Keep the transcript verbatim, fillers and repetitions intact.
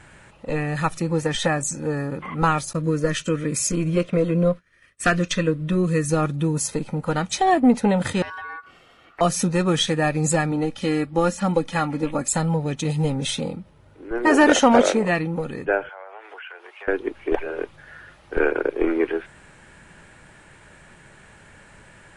هفته گذشته از مرزها گذشت و رسید یک میلیون و صد و چهل و دو هزار دوز فکر میکنم. چقدر میتونیم خیال آسوده باشه در این زمینه که باز هم با کمبود واکسن مواجه نمیشیم؟ نظر شما چیه در این مورد؟ در خبران مشاهده کردیم که انگلیس